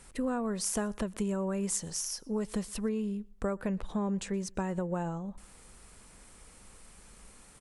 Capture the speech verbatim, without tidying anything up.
Two hours south of the oasis, with the three broken palm trees by the well,